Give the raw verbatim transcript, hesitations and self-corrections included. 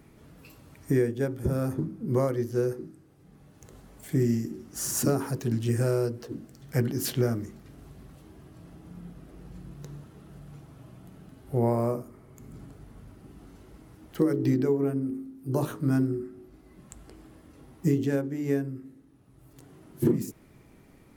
هي جبهة بارزة في ساحة الجهاد الإسلامي، وتؤدي دورا ضخما إيجابيا في